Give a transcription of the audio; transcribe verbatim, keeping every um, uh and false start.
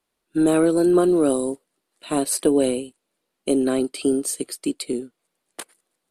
Marilyn Monroe passed away in nineteen sixty-two.